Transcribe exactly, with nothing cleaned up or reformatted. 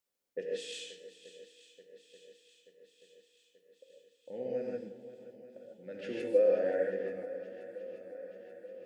عموما ما نشوف بقى يعني